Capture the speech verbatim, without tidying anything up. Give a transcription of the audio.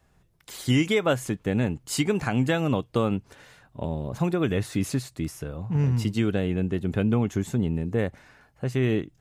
길게 봤을 때는 지금 당장은 어떤 어, 성적을 낼 수 있을 수도 있어요. 음. 지지율이나 이런 데 좀 변동을 줄 수는 있는데 사실